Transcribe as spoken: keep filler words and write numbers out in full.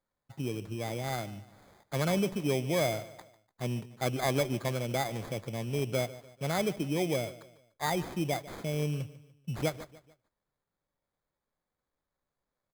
feel is who I am. And when I look at your work, and I'll, I'll let you comment on that in a second on me, but when I look at your work, I see that same juxtaposition